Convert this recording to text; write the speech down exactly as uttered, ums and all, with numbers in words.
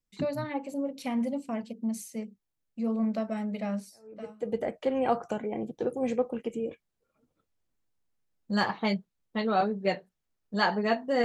İşte o yüzden herkesin böyle kendini fark etmesi yolunda ben biraz daha... بت... بتأكلني أكتر يعني كنت باكل مش باكل كتير. لا حلو حلو قوي بجد. لا بجد